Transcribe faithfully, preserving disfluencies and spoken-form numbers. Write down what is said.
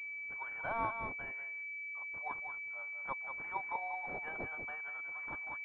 Play it out. They, of course, a couple field goals. Yes, they made it at least four